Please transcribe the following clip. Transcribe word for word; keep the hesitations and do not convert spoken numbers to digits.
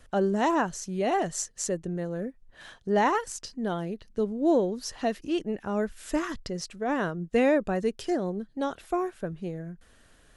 "Alas, yes," said the miller. "Last night the wolves have eaten our fattest ram there by the kiln not far from here."